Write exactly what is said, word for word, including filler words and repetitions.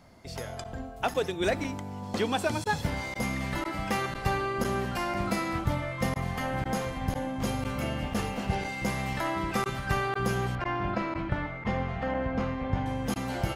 Apa tunggu lagi? Jom masak-masak.